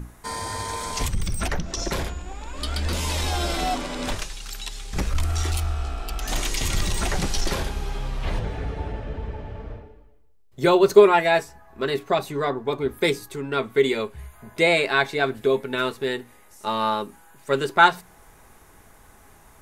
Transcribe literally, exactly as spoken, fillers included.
Yo, what's going on, guys? My name is Prosecute Robert. Welcome your faces to another video. Today, I actually have a dope announcement. Um, for this past